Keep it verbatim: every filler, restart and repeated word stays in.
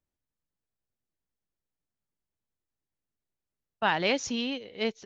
Vale, sí, es,